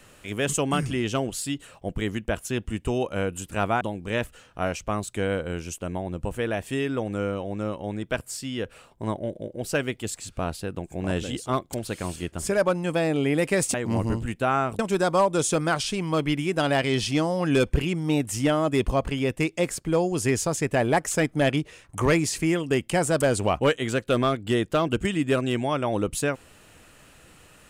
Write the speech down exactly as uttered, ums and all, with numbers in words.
arrivait sûrement que les gens aussi ont prévu de partir plus tôt euh, du travail. Donc bref, euh, je pense que euh, justement, on n'a pas fait la file, on a, on a, on est parti, on, on, on savait qu'est-ce qui se passait, donc on ah, agit ben, en conséquence, Gaétan. C'est la bonne nouvelle. Et les questions hey, mm-hmm. un peu plus tard. Tout d'abord de ce marché immobilier dans la région, le prix médian des propriétés explose et ça, c'est à Lac-Sainte-Marie, Gracefield et Casabazois. Oui, exactement, Gaétan. Depuis les derniers mois, là, on l'observe.